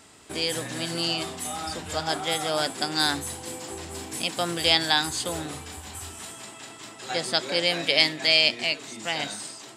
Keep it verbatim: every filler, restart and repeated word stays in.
di Rukmini, Sukoharjo, Jawa Tengah. Ini pembelian langsung, jasa kirim J N T Express.